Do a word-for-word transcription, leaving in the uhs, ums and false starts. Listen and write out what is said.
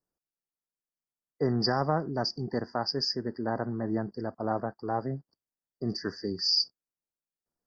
En Java las interfaces se declaran mediante la palabra clave "interface".